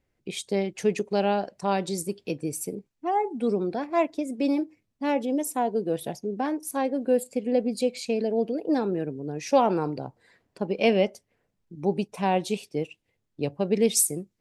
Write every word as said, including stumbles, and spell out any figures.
İşte çocuklara tacizlik edilsin. Her durumda herkes benim tercihime saygı göstersin. Ben saygı gösterilebilecek şeyler olduğuna inanmıyorum bunların. Şu anlamda. Tabii evet, bu bir tercihtir. Yapabilirsin.